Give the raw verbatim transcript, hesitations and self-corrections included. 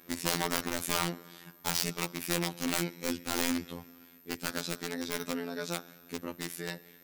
propiciamos la creación, así propiciemos también el talento. Esta casa tiene que ser también una casa que propicie